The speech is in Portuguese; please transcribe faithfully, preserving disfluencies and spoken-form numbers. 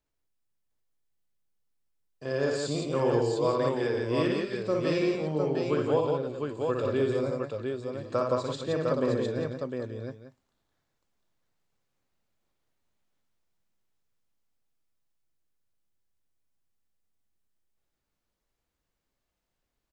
É, sim, o, além dele, e também o Vojvoda, né, do Fortaleza, né? Fortaleza, né? Ele tá há bastante tempo também ali, né? Também ali, né?